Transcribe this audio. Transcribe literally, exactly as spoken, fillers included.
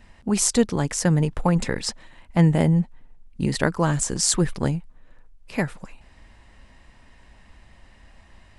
We stood like so many pointers, and then used our glasses swiftly, carefully.